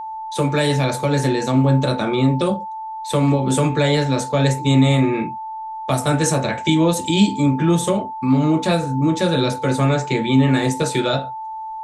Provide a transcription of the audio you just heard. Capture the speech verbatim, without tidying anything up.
son playas a las cuales se les da un buen tratamiento, son, son playas las cuales tienen bastantes atractivos y incluso muchas, muchas de las personas que vienen a esta ciudad